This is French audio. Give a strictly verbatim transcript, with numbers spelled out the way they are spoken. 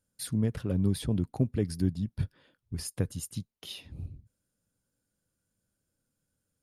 soumettre la notion de complexe d'Oedipe aux statistiques.